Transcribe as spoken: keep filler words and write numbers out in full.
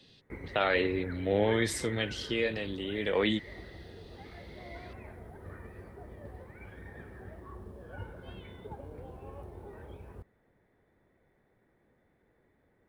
Estaba ahí muy sumergido en el libro. Oye,